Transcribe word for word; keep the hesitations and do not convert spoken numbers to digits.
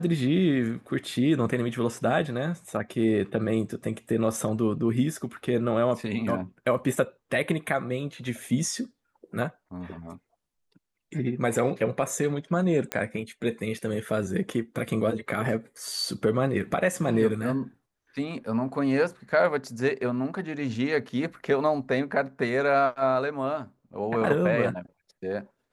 dirigir, curtir, não tem limite de velocidade, né? Só que também tu tem que ter noção do, do risco, porque não é uma, Sim, é. é uma pista tecnicamente difícil, né? Uhum. E, mas é um, é um passeio muito maneiro, cara, que a gente pretende também fazer, que pra quem gosta de carro é super maneiro. Parece maneiro, né? Eu, sim, eu não conheço, porque, cara, eu vou te dizer, eu nunca dirigi aqui porque eu não tenho carteira alemã ou Caramba. europeia, né?